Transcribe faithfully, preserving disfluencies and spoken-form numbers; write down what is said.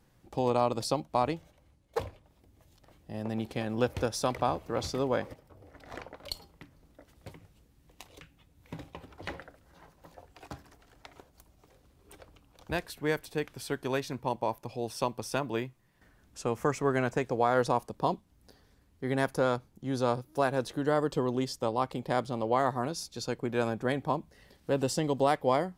pull it out of the sump body, and then you can lift the sump out the rest of the way. Next, we have to take the circulation pump off the whole sump assembly. So first we're going to take the wires off the pump. You're going to have to use a flathead screwdriver to release the locking tabs on the wire harness, just like we did on the drain pump. We have the single black wire.